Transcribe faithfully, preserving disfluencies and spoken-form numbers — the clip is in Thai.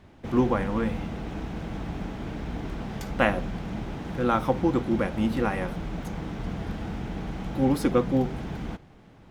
ลูกไว้นะเว้ยแต่เวลาเขาพูดกับกูแบบนี้ทีไรอะกูรู้สึกว่ากู